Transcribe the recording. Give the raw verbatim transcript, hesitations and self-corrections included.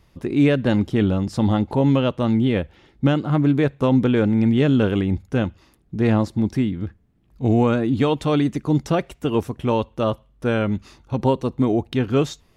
Det är den killen som han kommer att ange, men han vill veta om belöningen gäller eller inte. Det är hans motiv. Och jag tar lite kontakter och förklarat att eh, har pratat med Åke Röst